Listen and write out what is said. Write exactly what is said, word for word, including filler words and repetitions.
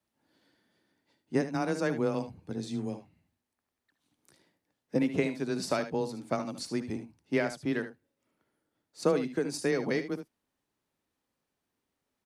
Yet not as I will, but as you will." Then he came to the disciples and found them sleeping. He asked Peter, "So you couldn't stay awake with